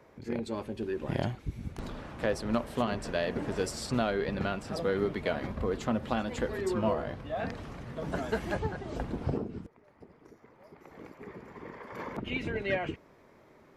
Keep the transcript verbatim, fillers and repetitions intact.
Zooms off into the Atlantic. Yeah. Okay, so we're not flying today because there's snow in the mountains where we will be going, but we're trying to plan a trip for tomorrow. Keys are in the ash.